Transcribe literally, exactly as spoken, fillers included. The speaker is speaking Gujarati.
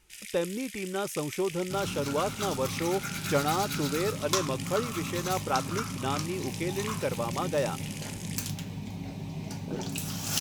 તેમની ટીમના સંશોધનના શરૂઆતના વર્ષો ચણા, તુવેર અને મગફળી વિશેના પ્રાથમિક જ્ઞાનની ઉકેલણી કરવામાં ગયા.